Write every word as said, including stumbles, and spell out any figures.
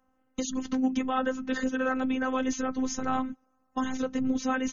इस गुफ्तगू के बाद हज़रत खिज़र नबी अलैहिस्सलातु वस्सलाम और हज़रत मूसा